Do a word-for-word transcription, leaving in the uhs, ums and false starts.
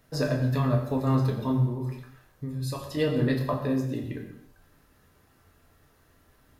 habitant la province de Brandebourg, veut sortir de l'étroitesse des lieux.